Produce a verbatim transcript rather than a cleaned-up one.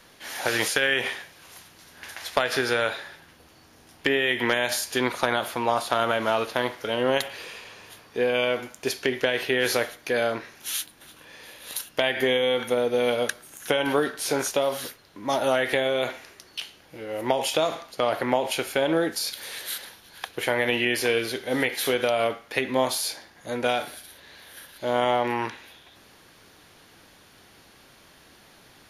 As you can see, this place is a big mess. Didn't clean up from last time I made my other tank, but anyway. Yeah, this big bag here is like um, bag of uh, the fern roots and stuff, like uh, uh, mulched up, so like a mulch of fern roots, which I'm going to use as a mix with uh, peat moss and that. Um,